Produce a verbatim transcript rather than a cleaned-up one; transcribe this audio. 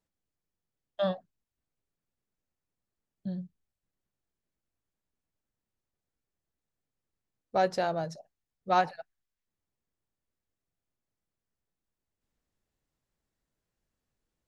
어, 응. 맞아, 맞아. 맞아.